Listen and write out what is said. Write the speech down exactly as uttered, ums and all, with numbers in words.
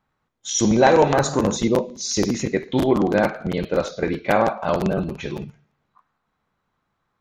Su milagro más conocido se dice que tuvo lugar mientras predicaba a una muchedumbre.